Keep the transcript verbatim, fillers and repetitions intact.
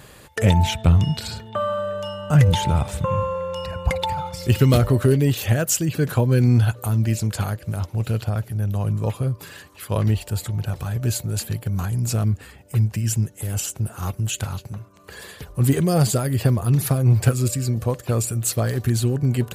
Entspannt einschlafen. Der Podcast. Ich bin Marco König. Herzlich willkommen an diesem Tag nach Muttertag in der neuen Woche. Ich freue mich, dass du mit dabei bist und dass wir gemeinsam in diesen ersten Abend starten. Und wie immer sage ich am Anfang, dass es diesen Podcast in zwei Episoden gibt.